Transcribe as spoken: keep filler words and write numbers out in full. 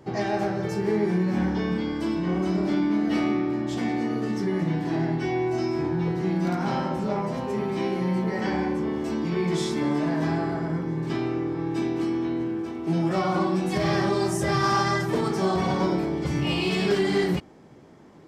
애들아 모든 친구들아 우리 마법들에게 이 시간 우렁 태우사 포도